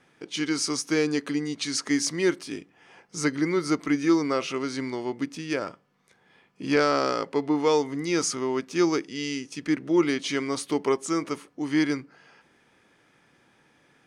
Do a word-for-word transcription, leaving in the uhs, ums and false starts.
через состояние клинической смерти заглянуть за пределы нашего земного бытия. Я побывал вне своего тела и теперь более чем на сто процентов уверен,